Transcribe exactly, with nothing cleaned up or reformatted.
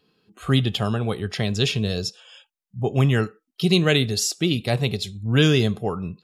predetermine what your transition is. But when you're getting ready to speak, I think it's really important